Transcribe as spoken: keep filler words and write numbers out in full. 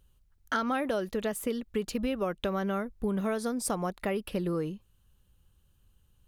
আমাৰ দলটোত আছিল পৃথিৱীৰ বৰ্তমানৰ পোন্ধৰজন চমৎকাৰী খেলুৱৈ